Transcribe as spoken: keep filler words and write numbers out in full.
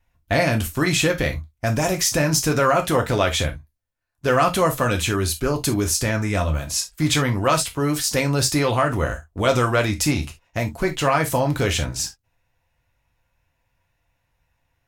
And free shipping, and that extends to their outdoor collection. Their outdoor furniture is built to withstand the elements, featuring rust-proof stainless steel hardware, weather-ready teak, and quick-dry foam cushions.